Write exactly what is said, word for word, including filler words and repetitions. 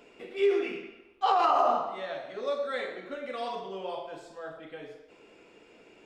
Beauty! Oh! Yeah, you look great. We couldn't get all the blue off this Smurf because